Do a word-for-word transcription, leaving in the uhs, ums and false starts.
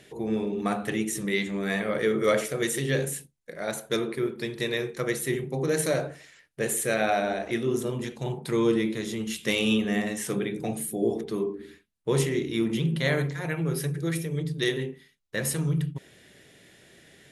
com Matrix mesmo, né? Eu, eu acho que talvez seja, as- pelo que eu tô entendendo, talvez seja um pouco dessa, dessa ilusão de controle que a gente tem, né? Sobre conforto. Poxa, e o Jim Carrey, caramba, eu sempre gostei muito dele. Deve ser muito